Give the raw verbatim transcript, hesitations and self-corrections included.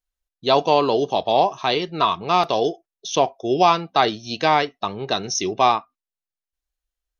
有個老婆婆喺南丫島索罟灣第二街等緊小巴